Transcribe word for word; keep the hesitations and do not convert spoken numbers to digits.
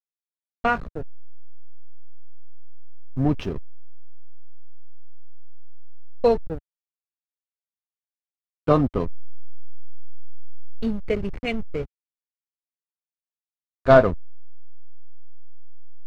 Mucho. Poco. Tonto. Inteligente. Caro.